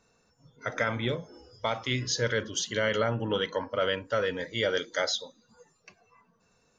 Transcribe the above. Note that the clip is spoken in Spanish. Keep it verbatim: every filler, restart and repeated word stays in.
A cambio, Patty se reducirá el ángulo de compraventa de energía del caso.